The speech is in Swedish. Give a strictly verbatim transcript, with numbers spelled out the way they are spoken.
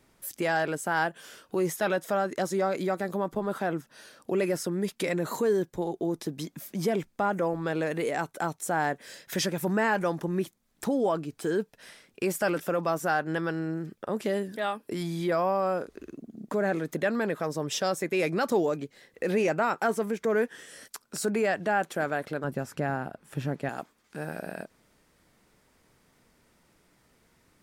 eller så här. Och istället för att alltså jag, jag kan komma på mig själv och lägga så mycket energi på att typ hjälpa dem eller att, att så här, försöka få med dem på mitt tåg typ, istället för att bara så här, nej men okej, okay, ja. jag går hellre till den människan som kör sitt egna tåg redan, alltså förstår du? Så det, där tror jag verkligen att jag ska försöka eh,